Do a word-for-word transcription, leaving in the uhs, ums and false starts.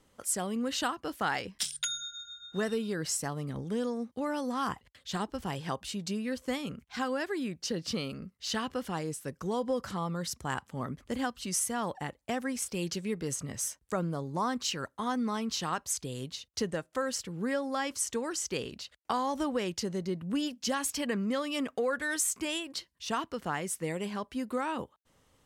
selling with Shopify. Whether you're selling a little or a lot, Shopify helps you do your thing, however you cha-ching. Shopify is the global commerce platform that helps you sell at every stage of your business. From the launch your online shop stage to the first real-life store stage, all the way to the did we just hit a million orders stage. Shopify's there to help you grow.